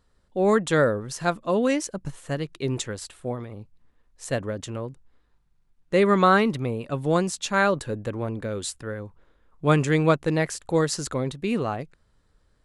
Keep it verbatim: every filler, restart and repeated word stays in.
Hors d'oeuvres have always a pathetic interest for me, said Reginald. They remind me of one's childhood that one goes through, wondering what the next course is going to be like.